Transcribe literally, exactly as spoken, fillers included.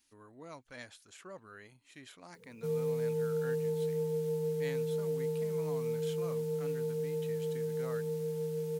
We were well past the shrubbery. She slackened a little in her urgency, and so we came along the slope under the beeches to the garden.